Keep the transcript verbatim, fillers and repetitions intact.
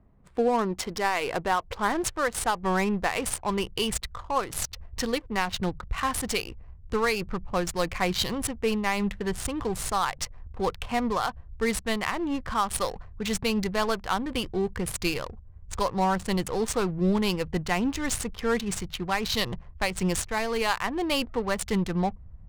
formed today about plans for a submarine base on the east coast to lift national capacity. Three proposed locations have been named for the single site: Port Kembla, Brisbane and Newcastle, which is being developed under the AUKUS deal. Scott Morrison is also warning of the dangerous security situation facing Australia and the need for Western democracy